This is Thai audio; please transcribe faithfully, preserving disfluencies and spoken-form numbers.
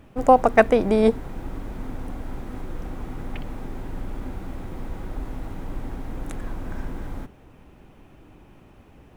ตัวปกติดี